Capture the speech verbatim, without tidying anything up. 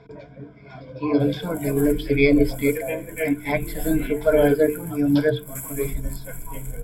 He also develops real estate and acts as a supervisor to numerous corporations.